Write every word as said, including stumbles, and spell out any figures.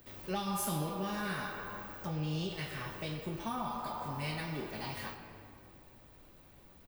ลองสมมติว่าตรงนี้นะคะเป็นคุณพ่อกับคุณแม่นั่งอยู่ก็ได้ค่ะ